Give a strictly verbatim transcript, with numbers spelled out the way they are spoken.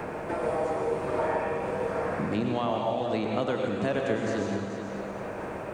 Meanwhile, all the other competitors in